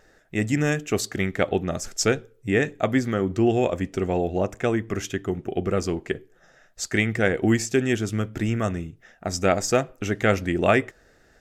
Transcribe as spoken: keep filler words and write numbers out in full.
Jediné, čo skrinka od nás chce, je, aby sme ju dlho a vytrvalo hladkali prštekom po obrazovke. Skrinka je uistenie, že sme prijímaní a zdá sa, že každý like